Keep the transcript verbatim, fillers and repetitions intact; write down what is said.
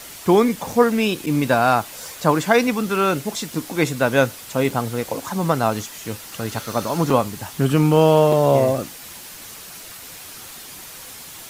Don't Call Me입니다. 자, 우리 샤이니 분들은 혹시 듣고 계신다면 저희 방송에 꼭 한 번만 나와주십시오. 저희 작가가 너무 좋아합니다. 요즘 뭐 예.